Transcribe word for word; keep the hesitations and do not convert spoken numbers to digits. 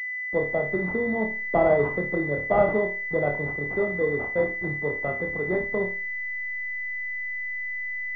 importante insumo para este primer paso de la construcción de este importante proyecto